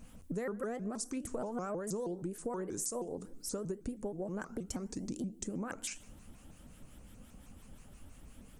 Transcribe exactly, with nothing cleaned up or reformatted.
Their bread must be twelve hours old before it is sold, so that people will not be tempted to eat too much.